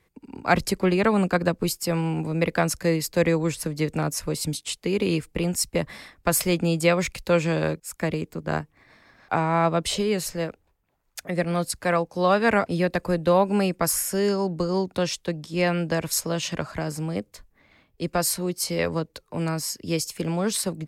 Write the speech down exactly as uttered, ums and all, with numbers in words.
артикулировано, как, допустим, в американской истории ужасов девятнадцать восемьдесят четыре, и, в принципе, «Последние девушки» тоже скорее туда. А вообще, если вернуться к Кэрол Кловер, ее такой догмой и посыл был то, что гендер в слэшерах размыт. И, по сути, вот у нас есть фильм ужасов,